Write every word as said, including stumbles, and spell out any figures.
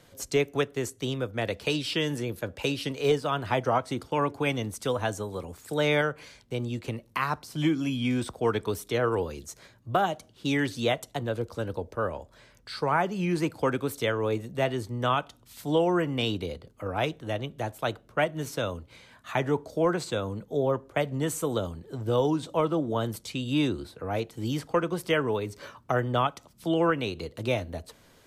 Stick with this theme of medications. If a patient is on hydroxychloroquine and still has a little flare, then you can absolutely use corticosteroids. But here's yet another clinical pearl. Try to use a corticosteroid that is not fluorinated, all right? That, that's like prednisone, hydrocortisone, or prednisolone. Those are the ones to use, all right? These corticosteroids are not fluorinated. Again, that's